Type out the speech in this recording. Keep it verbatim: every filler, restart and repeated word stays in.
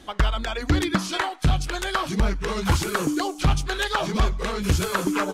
I got them now, they ready to shit. Don't touch me, nigga. You might burn yourself. Don't touch me, nigga. You might burn yourself.